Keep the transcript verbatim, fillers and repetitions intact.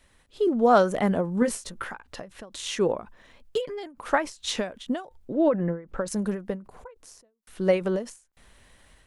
He was an aristocrat, I felt sure. Even in Christchurch, no ordinary person could have been quite so flavourless.